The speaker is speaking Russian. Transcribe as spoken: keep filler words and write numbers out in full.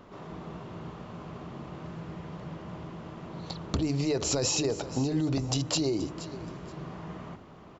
привет сосед не любит детей